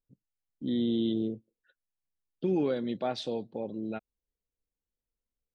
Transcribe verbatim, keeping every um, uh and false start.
Y tuve mi paso por la